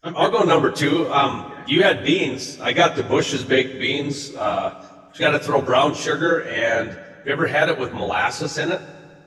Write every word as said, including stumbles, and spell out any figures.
I'll go number two. Um, you had beans. I got the Bush's baked beans. Uh, you got to throw brown sugar, and have you ever had it with molasses in it?